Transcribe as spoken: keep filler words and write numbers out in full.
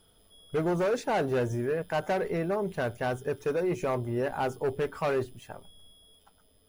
به گزارش الجزیره، قطر اعلام کرد که از ابتدای ژانویه از اوپک خارج می‌شود.